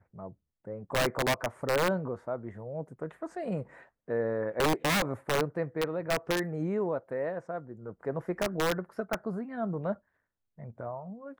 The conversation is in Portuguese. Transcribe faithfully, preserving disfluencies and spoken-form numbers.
Tem, aí coloca frango, sabe, junto. Então, tipo assim, é, é óbvio, foi um tempero legal, pernil até, sabe? Porque não fica gordo porque você tá cozinhando, né? Então,